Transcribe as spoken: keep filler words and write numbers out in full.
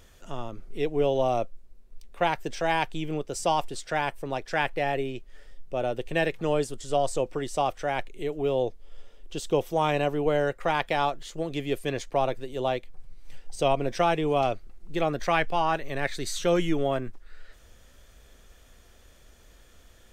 Um, it will uh, crack the track even with the softest track from like Track Daddy. But uh, the Kinetic Noise, which is also a pretty soft track, it will just go flying everywhere, crack out, just won't give you a finished product that you like. So I'm going to try to uh, get on the tripod and actually show you one